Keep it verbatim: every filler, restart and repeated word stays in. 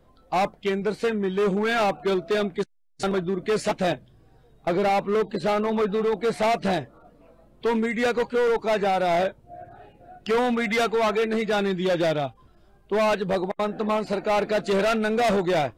आप केंद्र से मिले हुए हैं, आप बोलते हम किसान मजदूर के साथ हैं। अगर आप लोग किसानों मजदूरों के साथ हैं तो मीडिया को क्यों रोका जा रहा है, क्यों मीडिया को आगे नहीं जाने दिया जा रहा? तो आज भगवंत मान सरकार का चेहरा नंगा हो गया है।